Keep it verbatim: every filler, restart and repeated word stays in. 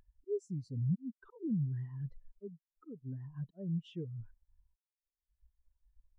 This is an uncommon lad, a good lad, I'm sure.